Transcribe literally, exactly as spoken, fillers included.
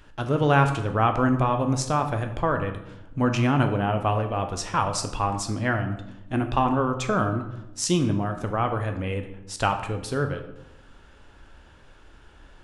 A little after the robber and Baba Mustapha had parted, Morgiana went out of Ali Baba's house upon some errand, and upon her return, seeing the mark the robber had made, stopped to observe it.